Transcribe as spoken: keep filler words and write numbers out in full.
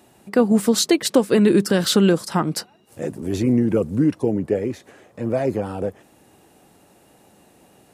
Hoeveel stikstof in de Utrechtse lucht hangt. We zien nu dat buurtcomité's en wijkraden